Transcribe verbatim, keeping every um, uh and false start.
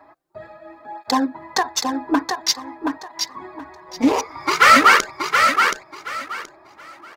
Don't touch, don't touch, don't touch, don't touch.